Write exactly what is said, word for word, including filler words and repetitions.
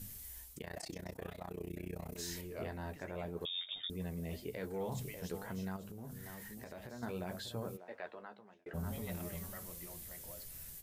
για έτσι, για να υπερβάλλω λίγο, για να καταλάβω τι να μην έχει. Εγώ, με το coming out μου, κατάφερα να αλλάξω εκατό άτομα γύρω.